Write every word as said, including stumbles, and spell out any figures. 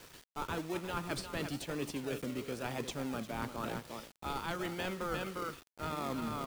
Uh, I would not have spent eternity with him because I had turned my back on him. Uh, I remember um,